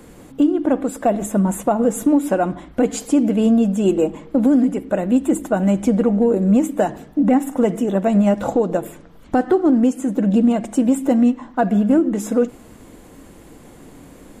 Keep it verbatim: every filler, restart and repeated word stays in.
И не пропускали самосвалы с мусором почти две недели, вынудив правительство найти другое место для складирования отходов. Потом он вместе с другими активистами объявил бессрочную